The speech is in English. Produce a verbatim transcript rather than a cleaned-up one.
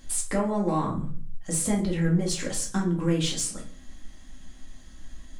"Go along," assented her mistress ungraciously.